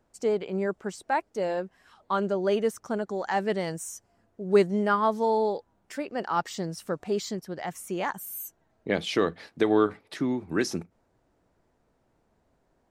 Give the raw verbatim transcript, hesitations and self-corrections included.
interested in your perspective on the latest clinical evidence with novel treatment options for patients with F C S. Yeah, sure. There were two recent